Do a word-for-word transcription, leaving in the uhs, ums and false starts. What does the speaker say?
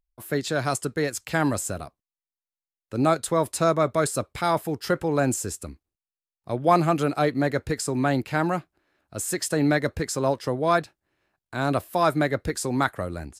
feature has to be its camera setup. The Note twelve Turbo boasts a powerful triple lens system, a one hundred eight megapixel main camera, a sixteen megapixel ultra-wide, and a five megapixel macro lens.